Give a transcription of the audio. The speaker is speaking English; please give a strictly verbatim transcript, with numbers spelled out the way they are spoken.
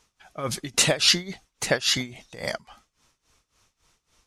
of Iteshi Teshi Dam.